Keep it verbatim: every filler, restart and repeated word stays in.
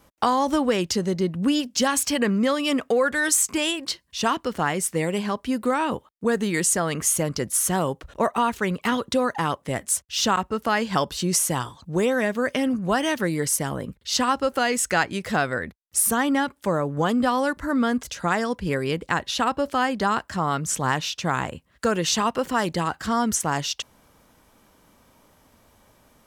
all the way to the did we just hit a million orders stage? Shopify's there to help you grow. Whether you're selling scented soap or offering outdoor outfits, Shopify helps you sell. Wherever and whatever you're selling, Shopify's got you covered. Sign up for a one dollar per month trial period at shopify.com slash try. Go to shopify.com slash try.